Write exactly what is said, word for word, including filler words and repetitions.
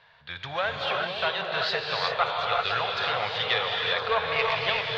De douane sur une période de sept ans à partir de l'entrée en vigueur de l'accord, mais rien